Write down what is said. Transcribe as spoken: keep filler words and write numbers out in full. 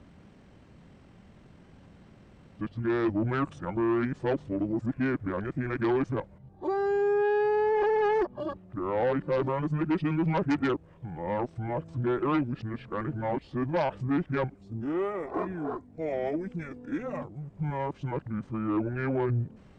这是个路面两个人一扫所有的铁两个听来叫一下。Ja, ich habe alles nicht geschehen, das mache ich jetzt. Was macht es mir ehrlich, ich kann nicht mal aussehen, was ich habe. Ja, ich habe nicht, ja. Was macht die Verjährung,